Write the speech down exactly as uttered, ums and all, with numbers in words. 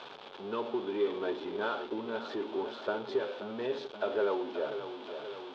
No podria imaginar una circumstància més agreujant.